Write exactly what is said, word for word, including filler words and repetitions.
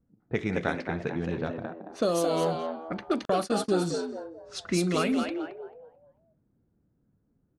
picking the transcripts that you ended up at? So I think the process was streamlined.